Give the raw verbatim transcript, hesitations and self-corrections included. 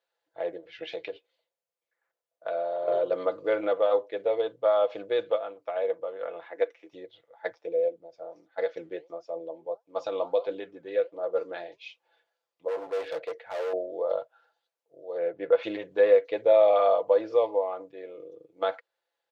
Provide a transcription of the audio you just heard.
عادي مفيش مشاكل. آه لما كبرنا بقى وكده بقيت بقى في البيت بقى، انت عارف بقى بيبقى لنا حاجات كتير، حاجة العيال مثلا، حاجة في البيت مثلا لمبات، مثلا لمبات الليد ديت ما برميهاش، بقوم جاي فاككها و... وبيبقى في ليداية كده بايظة، بقى عندي المكنة